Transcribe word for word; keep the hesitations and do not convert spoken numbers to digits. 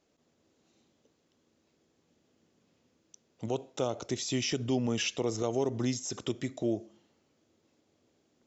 Вот так ты все еще думаешь, что разговор близится к тупику.